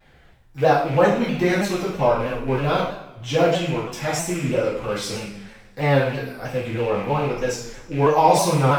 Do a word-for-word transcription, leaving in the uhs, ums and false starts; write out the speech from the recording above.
that when we dance with a partner, we're not judging or testing the other person. And I think you know where I'm going with this. We're also not